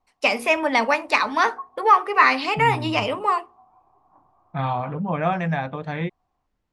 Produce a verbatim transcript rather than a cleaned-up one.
Chặn xe mình là quan trọng á, đúng không? Cái bài hát Ừ. đó là như vậy đúng không? Ờ, đúng rồi đó, nên là tôi thấy